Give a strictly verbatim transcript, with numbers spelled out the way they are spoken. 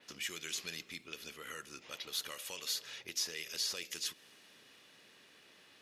I'm sure there's many people who have never heard of the Battle of Scarfollis. It's a, a site that's